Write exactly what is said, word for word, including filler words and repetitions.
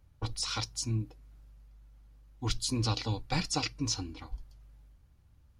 утас харцанд өртсөн залуу байр залтан сандрав.